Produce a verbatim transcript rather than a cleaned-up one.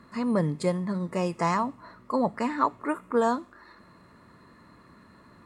thấy mình trên thân cây táo có một cái hốc rất lớn.